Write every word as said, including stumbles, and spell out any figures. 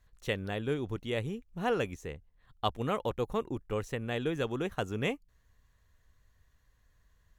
চেন্নাইলৈ উভতি আহি ভাল লাগিছে। আপোনাৰ অ'টোখন উত্তৰ চেন্নাইলৈ যাবলৈ সাজুনে?